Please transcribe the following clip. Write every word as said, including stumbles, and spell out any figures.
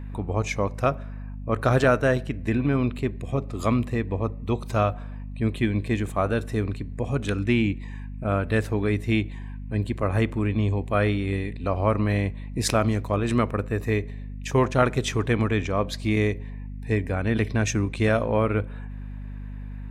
کو بہت شوق تھا، اور کہا جاتا ہے کہ دل میں ان کے بہت غم تھے، بہت دکھ تھا، کیونکہ ان کے جو فادر تھے ان کی بہت جلدی ڈیتھ ہو گئی تھی، ان کی پڑھائی پوری نہیں ہو پائی، یہ لاہور میں اسلامیہ کالج میں پڑھتے تھے، چھوڑ چھاڑ کے چھوٹے موٹے جابز کیے، پھر گانے لکھنا شروع کیا، اور